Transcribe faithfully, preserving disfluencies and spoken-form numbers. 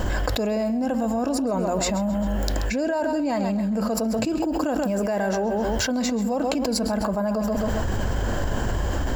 który nerwowo rozglądał się. Żyrardowianin, wychodząc kilkukrotnie z garażu, przenosił worki do zaparkowanego